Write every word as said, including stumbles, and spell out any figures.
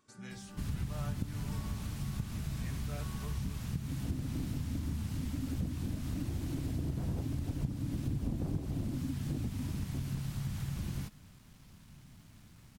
de su rebaño, mientras por sus